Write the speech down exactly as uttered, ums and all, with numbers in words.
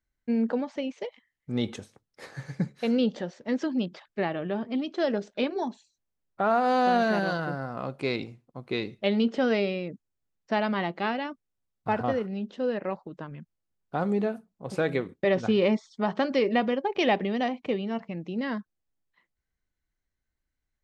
mm, ¿cómo se dice? Nichos. En nichos, en sus nichos, claro. Los, el nicho de los emos, bueno, claro, pues, Ah, ok, ok. el nicho de Sara Malacara, parte del Ajá. nicho de Roju también. Ah, mira, o sea Eh, que pero sí, la- es bastante. La verdad que la primera vez que vino a Argentina